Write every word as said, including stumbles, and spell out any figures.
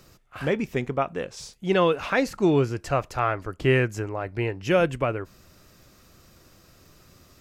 maybe think about this. You know, high school is a tough time for kids and like being judged by their